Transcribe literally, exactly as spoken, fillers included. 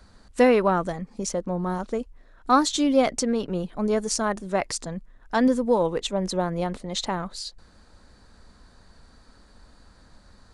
"Very well, then," he said more mildly. "Ask Juliet to meet me on the other side of the Rexton, under the wall which runs around the unfinished house."